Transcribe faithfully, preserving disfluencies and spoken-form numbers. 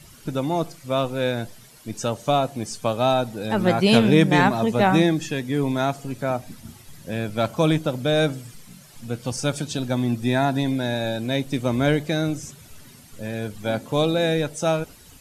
קדמות כבר מצרפת, מספרד, מהקריבים, עבדים שהגיעו מאפריקה, והכל התערבב בתוספת של גם אינדיאנים, נייטיב אמריקנס, והכל יצר